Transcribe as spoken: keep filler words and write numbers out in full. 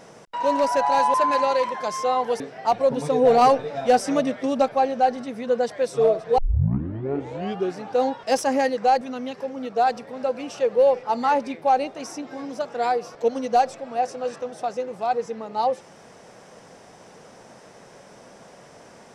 Quando você traz, você melhora a educação, a produção rural e, acima de tudo, a qualidade de vida das pessoas. Então, essa realidade na minha comunidade, quando alguém chegou há mais de quarenta e cinco anos atrás. Comunidades como essa, nós estamos fazendo várias em Manaus.